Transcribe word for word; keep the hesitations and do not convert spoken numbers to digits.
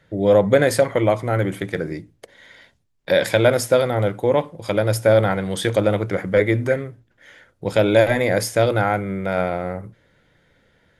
وربنا يسامحه اللي اقنعني بالفكره دي. آه، خلاني استغنى عن الكوره، وخلاني استغنى عن الموسيقى اللي انا كنت بحبها جدا، وخلاني استغنى عن